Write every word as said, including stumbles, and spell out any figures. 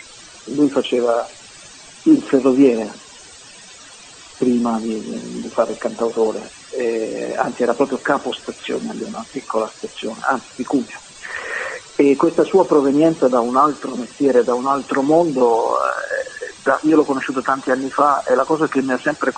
lui faceva il ferroviere prima di, di fare il cantautore, eh, anzi era proprio capostazione di una piccola stazione, anzi di Cuneo. E questa sua provenienza da un altro mestiere, da un altro mondo, eh, da, io l'ho conosciuto tanti anni fa, e la cosa che mi ha sempre